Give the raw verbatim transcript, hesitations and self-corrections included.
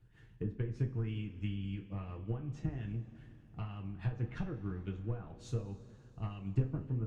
It's basically the uh, one ten um, has a cutter groove as well. So um, different from the